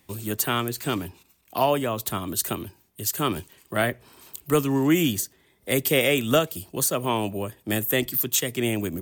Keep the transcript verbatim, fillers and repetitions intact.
Your time is coming. All y'all's time is coming. It's coming, right? Brother Ruiz, a k a. Lucky. What's up, homeboy? Man, thank you for checking in with me.